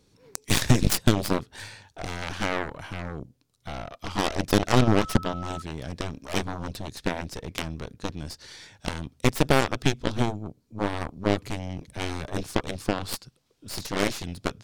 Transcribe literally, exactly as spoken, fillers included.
in terms of uh, how how uh, hard, it's an unwatchable movie. I don't ever want to experience it again, but goodness. Um, it's about the people who were working uh, in, in forced situations, but